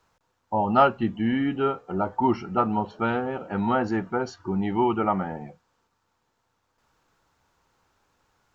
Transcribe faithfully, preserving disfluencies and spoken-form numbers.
En altitude, la couche d'atmosphère est moins épaisse qu'au niveau de la mer.